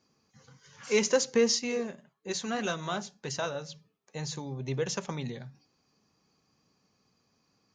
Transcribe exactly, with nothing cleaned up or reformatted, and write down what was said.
Esta especie es una de las más pesadas en su diversa familia.